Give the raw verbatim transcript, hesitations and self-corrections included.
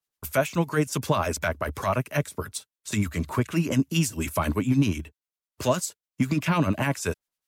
Professional-grade supplies backed by product experts so you can quickly and easily find what you need. Plus, you can count on access.